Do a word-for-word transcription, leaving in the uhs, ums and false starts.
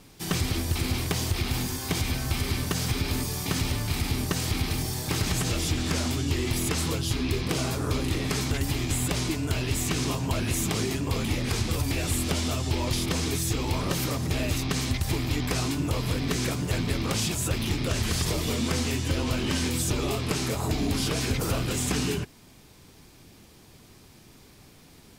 Сложили дороги, на них запинались и ломали свои ноги. Но вместо того, чтобы все разровнять, путникам новыми камнями проще закидать. Что бы мы ни делали, все только хуже. Радость или